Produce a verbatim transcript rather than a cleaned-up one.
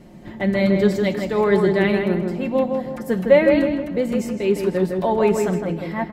And then just next door is the dining room table. It's a very busy space where there's always something happening.